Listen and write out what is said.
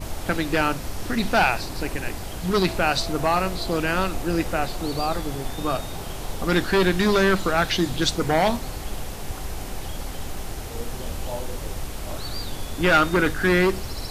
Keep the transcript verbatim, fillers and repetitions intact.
coming down pretty fast. It's like a really fast to the bottom, slow down, really fast to the bottom, and then come up. I'm going to create a new layer for actually just the ball. Yeah, I'm going to create